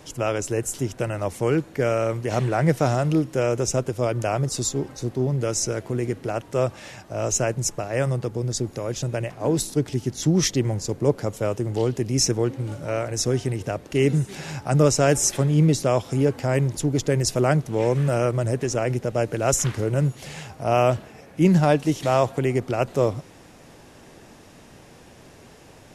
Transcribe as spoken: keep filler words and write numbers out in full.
war es letztlich dann ein Erfolg. Wir haben lange verhandelt. Das hatte vor allem damit zu, zu tun, dass Kollege Platter seitens Bayern und der Bundesrepublik Deutschland eine ausdrückliche Zustimmung zur Blockabfertigung wollte. Diese wollten eine solche nicht abgeben. Andererseits von ihm ist auch hier kein Zugeständnis verlangt worden. Man hätte es eigentlich dabei belassen können. Inhaltlich war auch Kollege Platter